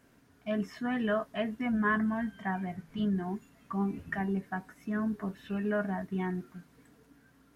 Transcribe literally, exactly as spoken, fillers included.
El suelo es de mármol travertino con calefacción por suelo radiante.